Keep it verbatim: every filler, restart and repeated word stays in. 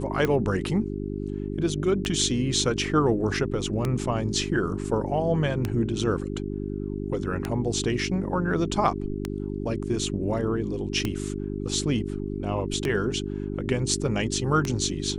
idol breaking, it is good to see such hero worship as one finds here for all men who deserve it, whether in humble station or near the top, like this wiry little chief, asleep, now upstairs, against the night's emergencies.